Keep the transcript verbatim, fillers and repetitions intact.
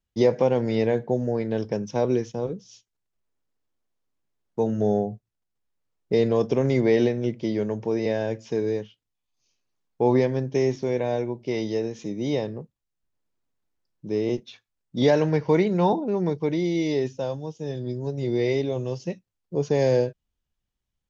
ya para mí era como inalcanzable, ¿sabes? Como en otro nivel en el que yo no podía acceder. Obviamente eso era algo que ella decidía, ¿no? De hecho. Y a lo mejor y no, a lo mejor y estábamos en el mismo nivel o no sé. O sea,